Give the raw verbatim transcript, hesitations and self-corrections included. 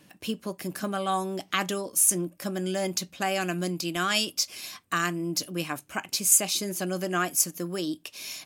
People can come along, adults, and come and learn to play on a Monday night. And we have practice sessions on other nights of the week.